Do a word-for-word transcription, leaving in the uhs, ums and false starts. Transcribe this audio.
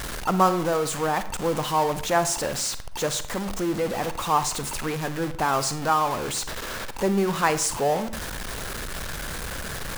Among those wrecked were the Hall of Justice, just completed at a cost of three hundred thousand dollars, the new high school,